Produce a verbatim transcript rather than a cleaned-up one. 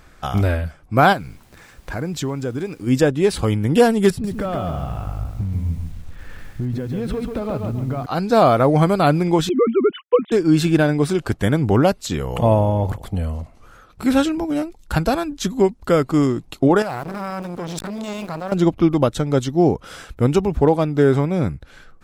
아, 네. 만 다른 지원자들은 의자 뒤에 서 있는 게 아니겠습니까? 음. 의자 뒤에 서 있다가 누군가 앉아라고 하면 앉는 것이 첫 번째 의식이라는 것을 그때는 몰랐지요. 아, 그렇군요. 그게 사실 뭐 그냥 간단한 직업, 그러니까 그 오래 안 하는 것이 상례인 간단한 직업들도 마찬가지고 면접을 보러 간 데에서는